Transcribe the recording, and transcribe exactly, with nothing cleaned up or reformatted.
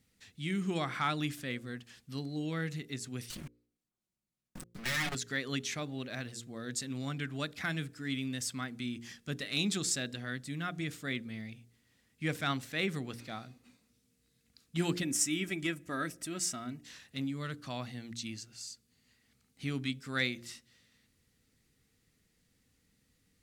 You who are highly favored, the Lord is with you." Mary was greatly troubled at his words and wondered what kind of greeting this might be. But the angel said to her, "Do not be afraid, Mary. You have found favor with God. You will conceive and give birth to a son, and you are to call him Jesus. He will be great